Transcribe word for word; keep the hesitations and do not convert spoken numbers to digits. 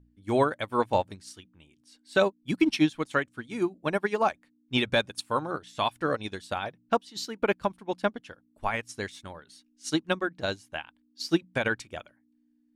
your ever-evolving sleep needs, so you can choose what's right for you whenever you like. Need a bed that's firmer or softer on either side? Helps you sleep at a comfortable temperature. Quiets their snores. Sleep Number does that. Sleep better together.